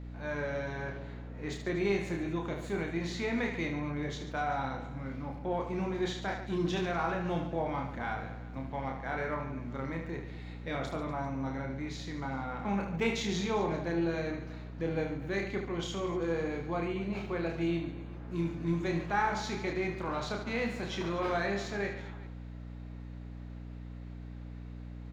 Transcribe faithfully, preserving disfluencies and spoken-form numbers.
eh, esperienze di educazione d'insieme che in un'università, non può, in un'università in generale non può mancare, non può mancare, era un, veramente era stata una, una grandissima una decisione del, del vecchio professor eh, Guarini, quella di in, inventarsi che dentro la Sapienza ci doveva essere